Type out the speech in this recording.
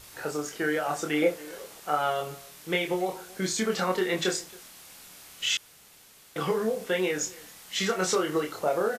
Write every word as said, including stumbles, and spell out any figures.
Cousin's Curiosity, um, Mabel, who's super talented and just, she, her whole thing is, she's not necessarily really clever,